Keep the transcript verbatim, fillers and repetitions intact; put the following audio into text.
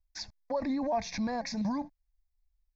What do you watch, Max and Roop?